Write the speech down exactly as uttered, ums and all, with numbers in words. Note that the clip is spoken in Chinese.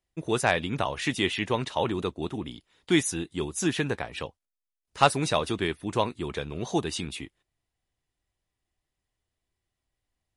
生活在领导世界时装潮流的国度里，对此有自身的感受。他从小就对服装有着浓厚的兴趣。